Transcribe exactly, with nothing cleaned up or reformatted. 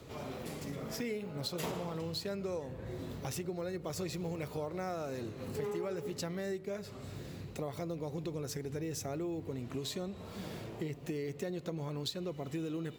Sí, nosotros estamos anunciando, así como el año pasado hicimos una jornada del Festival de Fichas Médicas, trabajando en conjunto con la Secretaría de Salud, con Inclusión. Este, este año estamos anunciando a partir del lunes